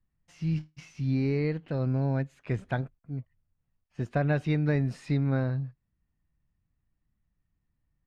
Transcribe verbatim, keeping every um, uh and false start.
Sí, cierto, no, es que están, se están haciendo encima.